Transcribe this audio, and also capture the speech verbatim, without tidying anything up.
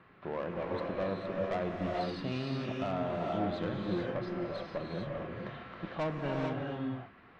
That was developed by the same uh, user who requested this plugin. We called them